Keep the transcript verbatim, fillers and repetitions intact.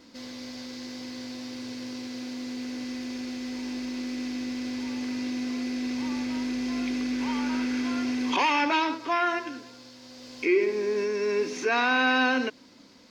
خلق الإنسان